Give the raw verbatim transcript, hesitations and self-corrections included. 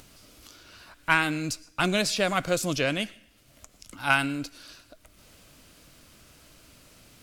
And I'm going to share my personal journey. And